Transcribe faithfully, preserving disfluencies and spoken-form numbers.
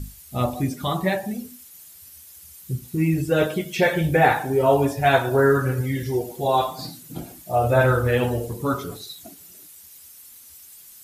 uh, please contact me. And please uh, keep checking back. We always have rare and unusual clocks uh, that are available for purchase.